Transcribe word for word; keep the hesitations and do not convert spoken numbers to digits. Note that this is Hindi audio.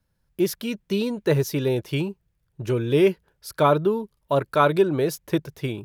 इसकी तीन तहसीलें थीं, जो लेह, स्कार्दू और कारगिल में स्थित थीं।